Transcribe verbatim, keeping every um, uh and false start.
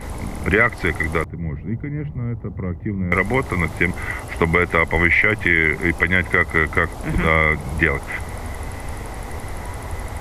реакция, когда ты можешь. И, конечно, это проактивная работа над тем, чтобы это оповещать и, и понять, как, как uh-huh. куда делать.